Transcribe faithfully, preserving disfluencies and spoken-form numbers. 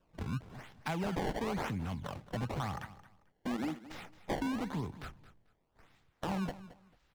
a registration number of a car. To the group. And